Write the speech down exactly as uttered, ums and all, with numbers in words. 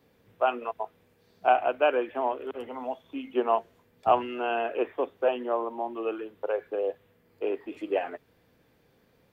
vanno a, a dare, diciamo, ossigeno a un, eh, e sostegno al mondo delle imprese eh, siciliane.